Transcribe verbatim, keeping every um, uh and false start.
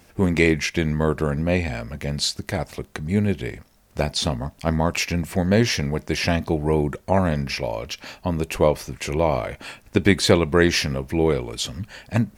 who engaged in murder and mayhem against the Catholic community. That summer, I marched in formation with the Shankill Road Orange Lodge on the twelfth of July, the big celebration of loyalism, and